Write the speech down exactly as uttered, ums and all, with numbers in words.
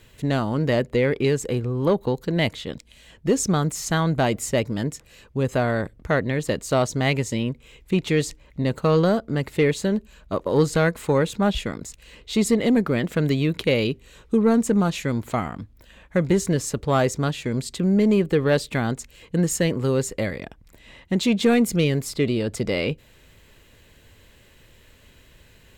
known that there is a local connection. This month's Soundbite segment with our partners at Sauce Magazine features Nicola McPherson of Ozark Forest Mushrooms. She's an immigrant from the U K who runs a mushroom farm. Her business supplies mushrooms to many of the restaurants in the Saint Louis area. And she joins me in studio today.